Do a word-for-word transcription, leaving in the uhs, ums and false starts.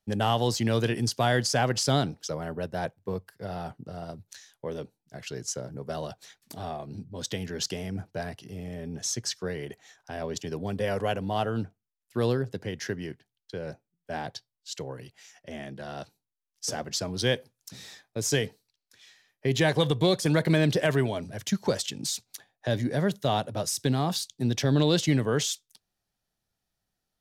the novels, you know that it inspired Savage Son. So when I read that book, uh, uh, or the actually it's a novella, um, Most Dangerous Game, back in sixth grade, I always knew that one day I would write a modern thriller that paid tribute to that story. And uh, Savage Son was it. Let's see. Hey, Jack, love the books and recommend them to everyone. I have two questions. Have you ever thought about spinoffs in the Terminal List universe?